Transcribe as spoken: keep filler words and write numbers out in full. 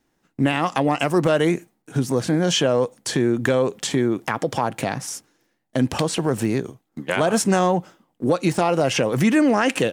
Now, I want everybody who's listening to the show to go to Apple Podcasts and post a review. Yeah. Let us know what you thought of that show. If you didn't like it,